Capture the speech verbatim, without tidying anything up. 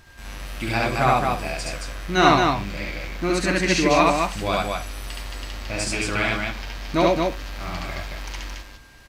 Do you have a problem with that, sir? No. No. Okay. No, it's going to piss you off. What? What? Has to do with the ramp? Nope. Nope. Oh, okay.